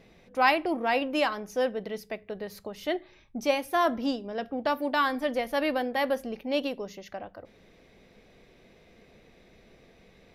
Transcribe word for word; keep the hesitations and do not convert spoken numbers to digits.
Try to right the answer with respect to this question. जैसा भी मतलब टूटा फूटा आंसर जैसा भी बनता है बस लिखने की कोशिश करा करो।